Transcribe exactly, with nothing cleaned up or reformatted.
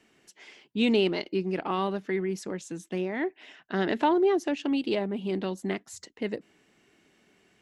You name it. You can get all the free resources there. Um, and follow me on social media. My handle's Next Pivot